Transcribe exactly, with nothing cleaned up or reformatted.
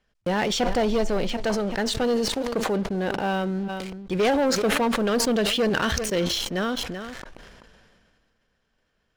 Ja, ich habe da hier so, ich habe da so ein ganz spannendes Buch gefunden, ne? ähm, die Währungsreform von neunzehnhundertvierundachtzig, ne?